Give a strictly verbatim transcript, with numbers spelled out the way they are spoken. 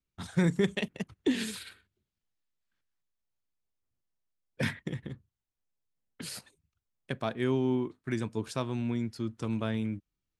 Epá, eu, por exemplo, eu gostava muito também.